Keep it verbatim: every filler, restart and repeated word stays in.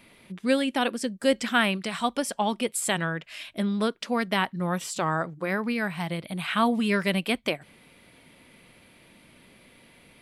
really thought it was a good time to help us all get centered and look toward that North Star of where we are headed and how we are going to get there.